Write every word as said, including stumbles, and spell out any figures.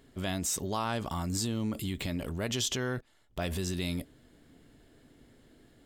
events live on Zoom. You can register by visiting